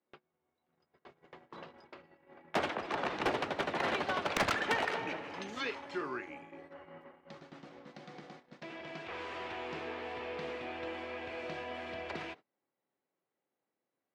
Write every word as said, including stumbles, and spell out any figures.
Victory!